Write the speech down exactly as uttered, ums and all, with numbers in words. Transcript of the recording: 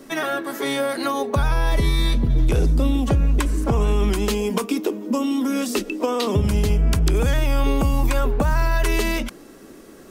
I prefer nobody. Girl, come jump before me. Buck it up and brace it for me. The way you move your body.